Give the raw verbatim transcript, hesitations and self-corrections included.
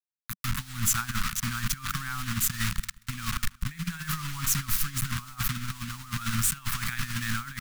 inside of us. You know, I joke around and say, you know, maybe not everyone wants to go freeze their butt off in the middle of nowhere by themselves like I did in Antarctica.